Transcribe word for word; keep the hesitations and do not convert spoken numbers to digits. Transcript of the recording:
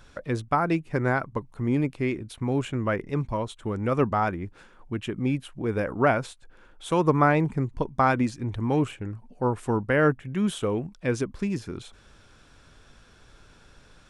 As body cannot but communicate its motion by impulse to another body, which it meets with at rest, so the mind can put bodies into motion, or forbear to do so, as it pleases.